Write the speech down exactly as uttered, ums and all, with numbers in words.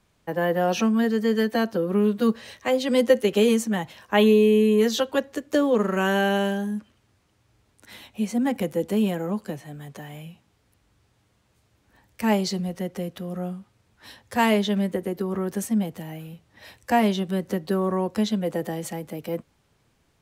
Da da schon mit der da du ein schon mit der Geis mehr ai ist schon gut der Dora ist immer gerade der Rocker sama dai kai je mit der Dora kai je mit der Dora das sama dai kai je mit der Dora kai je mit der dai sai dai